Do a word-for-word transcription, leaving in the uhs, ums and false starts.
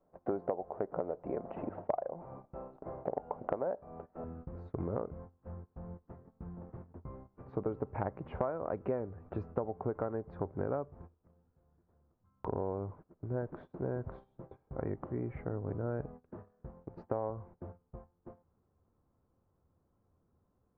do is double click on the D M G file. So double click on that, zoom out. So there's the package file. Again, just double click on it to open it up. Go next, next. I agree, sure, why not? Install.